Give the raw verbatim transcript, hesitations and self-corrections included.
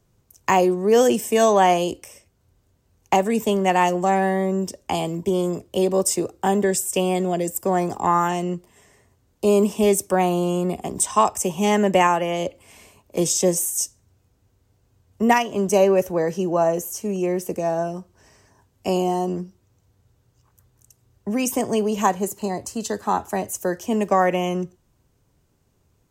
I really feel like everything that I learned and being able to understand what is going on in his brain and talk to him about it is just night and day with where he was two years ago. And recently we had his parent-teacher conference for kindergarten,